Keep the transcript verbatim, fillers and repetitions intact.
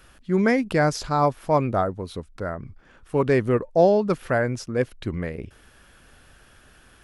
You may guess how fond I was of them, for they were all the friends left to me.